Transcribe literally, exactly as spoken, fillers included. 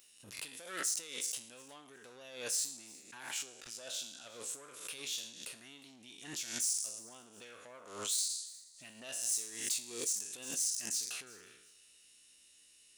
The Confederate States can no longer delay assuming actual possession of a fortification commanding the entrance of one of their harbors and necessary to its defense and security.